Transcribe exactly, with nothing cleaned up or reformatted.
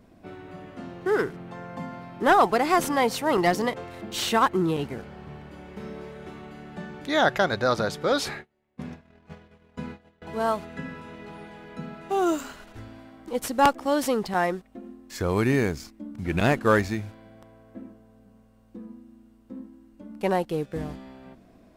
Hmm. No, but it has a nice ring, doesn't it? Schottenjäger. Yeah, it kind of does, I suppose. Well, it's about closing time. So it is. Good night, Gracie. Good night, Gabriel.